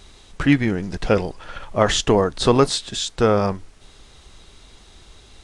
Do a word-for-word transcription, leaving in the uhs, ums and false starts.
previewing the title are stored. So let's just um,